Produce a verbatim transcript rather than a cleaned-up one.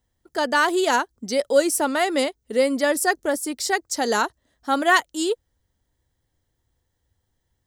कदाहिया, जे ओहि समयमे रेंजर्सक प्रशिक्षक छलाह, हमरा ई